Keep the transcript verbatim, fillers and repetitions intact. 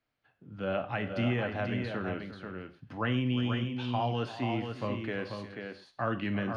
the idea of having sort of brainy, policy-focused arguments